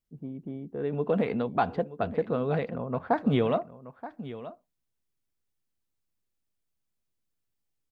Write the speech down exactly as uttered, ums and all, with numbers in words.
thì thì tới đây mối quan hệ nó bản chất bản chất của mối quan hệ nó nó khác nhiều lắm, nó khác nhiều lắm.